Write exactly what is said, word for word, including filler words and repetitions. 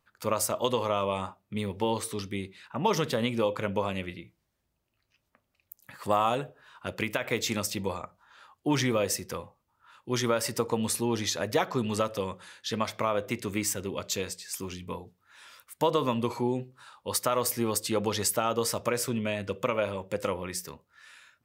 ktorá sa odohráva mimo bohoslúžby a možno ťa nikto okrem Boha nevidí. Chváľ aj pri takej činnosti Boha. Užívaj si to. Užívaj si to, komu slúžiš a ďakuj mu za to, že máš práve ty tú výsadu a česť slúžiť Bohu. V podobnom duchu o starostlivosti o Božie stádo sa presuňme do prvého Petrovho listu.